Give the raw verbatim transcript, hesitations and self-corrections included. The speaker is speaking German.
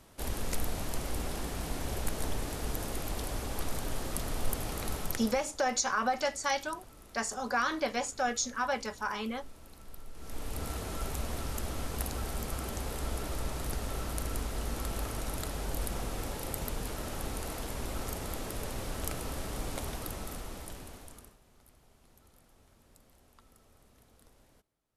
Die Westdeutsche Arbeiterzeitung, das Organ der westdeutschen Arbeitervereine,